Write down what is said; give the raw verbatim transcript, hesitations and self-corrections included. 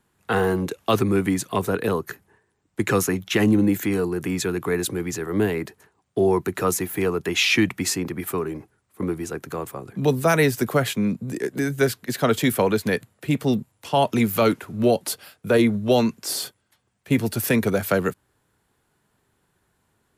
and other movies of that ilk because they genuinely feel that these are the greatest movies ever made, or because they feel that they should be seen to be voting for movies like The Godfather? Well, that is the question. It's kind of twofold, isn't it? People partly vote what they want people to think of their favourite